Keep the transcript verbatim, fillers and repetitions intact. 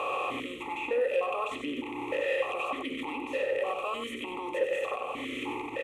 Pressure, speed, speed point, above single disc.